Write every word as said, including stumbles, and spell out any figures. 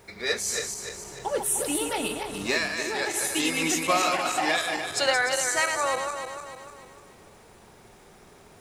This? Oh, it's steamy. Yeah, yeah, steamy sparks. Yeah. So there are several